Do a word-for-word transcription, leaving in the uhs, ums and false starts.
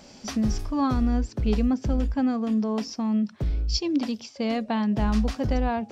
Gözünüz kulağınız Peri Masalı kanalında olsun. Şimdilik ise benden bu kadar arkadaşlar.